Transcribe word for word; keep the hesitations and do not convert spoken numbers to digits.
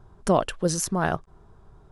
thought was a smile.